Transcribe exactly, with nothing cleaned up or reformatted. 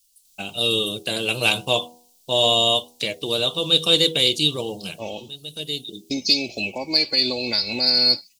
อ่าเออแต่หลังๆพอพอแก่ตัวแล้วก็ไม่ค่อยได้ไปที่โรงอ่ะอ๋อไม่ไม่ค่อยได้ดู จริงๆผมก็ไม่ไปโรงหนังมา